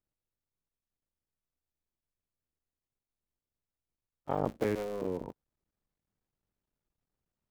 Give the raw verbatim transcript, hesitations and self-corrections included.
Ah, pero